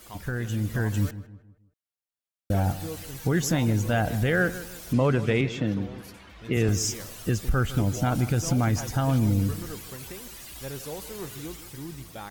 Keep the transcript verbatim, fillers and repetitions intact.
encouraging, encouraging. That. What you're saying is that their motivation is is personal. It's not because somebody's telling me. That is also revealed through the back.